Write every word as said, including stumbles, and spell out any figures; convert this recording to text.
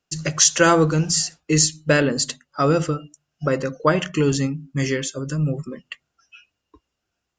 This extravagance is balanced, however, by the quiet closing measures of the movement.